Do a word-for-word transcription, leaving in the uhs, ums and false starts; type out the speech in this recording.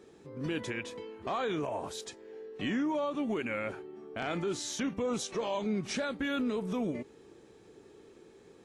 Admit it, I lost. You are the winner, and the super strong champion of the world.